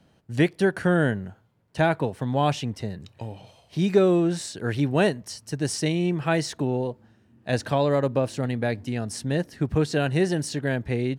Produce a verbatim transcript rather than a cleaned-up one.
Victor Kern, tackle from Washington. Oh. He goes, or he went to the same high school as Colorado Buffs running back Deion Smith, who posted on his Instagram page